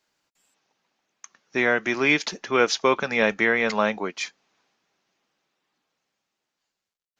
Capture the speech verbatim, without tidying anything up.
They are believed to have spoken the Iberian language.